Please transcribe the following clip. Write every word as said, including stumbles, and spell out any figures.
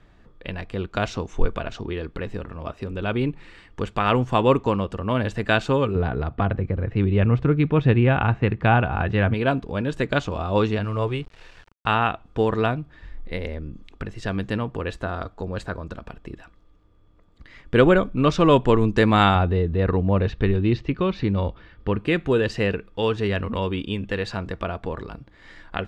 en aquel caso fue para subir el precio de renovación de la B I N, pues pagar un favor con otro, ¿no? En este caso, la, la parte que recibiría nuestro equipo sería acercar a Jerami Grant, o en este caso a O G Anunoby, a Portland, eh, precisamente no por esta, como esta contrapartida. Pero bueno, no solo por un tema de, de rumores periodísticos, sino por qué puede ser O G Anunoby interesante para Portland. Al